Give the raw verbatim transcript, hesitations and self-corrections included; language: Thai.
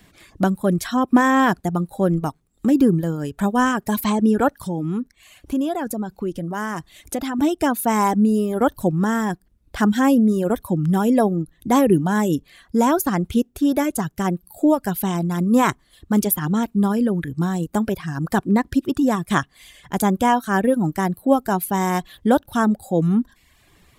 บางคนชอบมากแต่บางคนบอกไม่ดื่มเลยเพราะว่ากาแฟมีรสขมทีนี้เราจะมาคุยกันว่าจะทำให้กาแฟมีรสขมมากทำให้มีรสขมน้อยลงได้หรือไม่แล้วสารพิษที่ได้จากการคั่วกาแฟนั้นเนี่ยมันจะสามารถน้อยลงหรือไม่ต้องไปถามกับนักพิษวิทยาค่ะอาจารย์แก้วคะเรื่องของการคั่วกาแฟลดความขม